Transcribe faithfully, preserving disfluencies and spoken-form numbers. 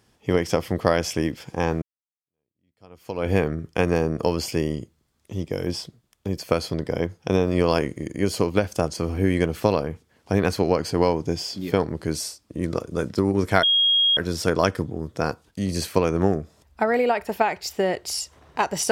he wakes up from cryosleep and you kind of follow him, and then obviously he goes, he's the first one to go, and then you're like, you're sort of left out of who you're going to follow. I think that's what works so well with this yeah. film, because you like, like all the characters are so likeable that you just follow them all. I really like the fact that at the start